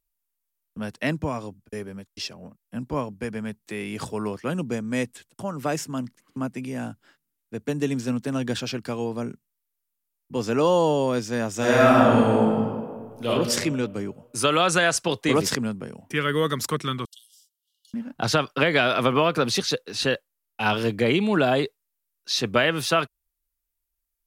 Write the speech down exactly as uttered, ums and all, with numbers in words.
זאת אומרת, אין פה הרבה באמת כישרון, אין פה הרבה באמת יכולות, לא היינו באמת, נכון, וייסמן כמעט הגיע, ופנדלים זה נותן הרגשה של קרוב, אבל בוא, זה לא איזה הזיה או... לא צריכים להיות ביורו. זו לא הזיה ספורטיבית. לא צריכים להיות ביורו. תהיה רגוע גם סקוטלנד. עכשיו, רגע, אבל בואו רק להמשיך שהרגעים אולי, שבהם אפשר